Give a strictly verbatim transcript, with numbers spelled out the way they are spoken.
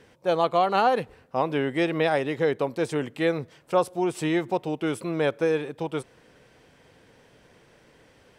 Denne karen her, han duger med Eirik Høytom til sulken fra spor syv på to tusen meter.